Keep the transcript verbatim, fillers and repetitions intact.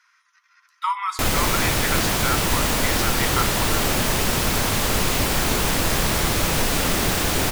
Toma su nombre de la ciudad portuguesa de Ancona.